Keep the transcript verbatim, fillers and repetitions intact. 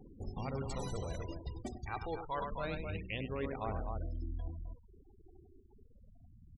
Auto ChocOS, Apple CarPlay, and Android Auto.